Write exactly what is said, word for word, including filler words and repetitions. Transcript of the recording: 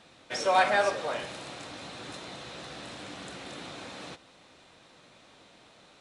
So I have a plan.